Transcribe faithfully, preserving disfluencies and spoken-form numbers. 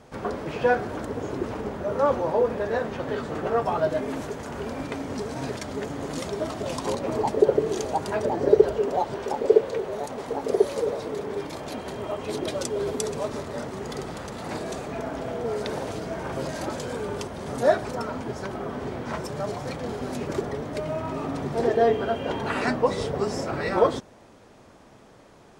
الشرق جربه اهو، انت ده مش هتخسر، جربه على ده. حاجه زي ده انا دايما افتح. بص بص بص